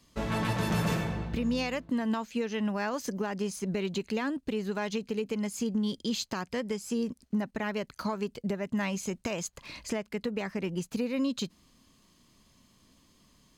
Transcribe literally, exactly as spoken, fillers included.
Премиерът на Нов Южен Уелс Гладис Береджиклян призова жителите на Сидни и щата да си направят ковид деветнайсет тест, след като бяха регистрирани